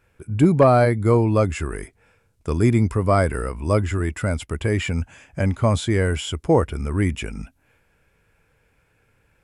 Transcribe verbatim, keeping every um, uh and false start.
Dubai Go Luxury, the leading provider of luxury transportation and concierge support in the region.